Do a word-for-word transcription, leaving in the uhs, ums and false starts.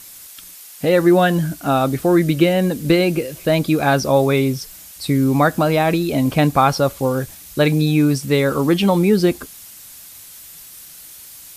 Hey everyone, uh, before we begin, big thank you as always to Mark Malyari and Ken Pasa for letting me use their original music